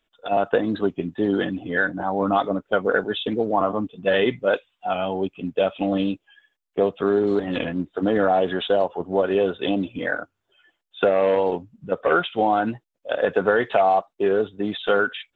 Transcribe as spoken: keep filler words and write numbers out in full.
uh, things we can do in here. Now, we're not going to cover every single one of them today, but uh, we can definitely go through and, and familiarize yourself with what is in here. So the first one at the very top is the search